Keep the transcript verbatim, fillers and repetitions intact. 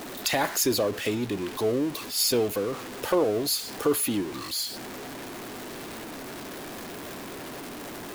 Taxes are paid in gold, silver, pearls, perfumes.